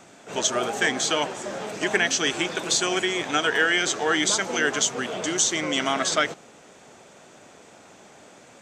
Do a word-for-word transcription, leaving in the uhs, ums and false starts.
or other things. So you can actually heat the facility in other areas, or you simply are just reducing the amount of cycles.